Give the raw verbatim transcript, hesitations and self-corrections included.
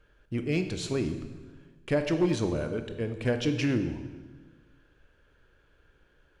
You ain't asleep. Catch a weasel at it, and catch a Jew.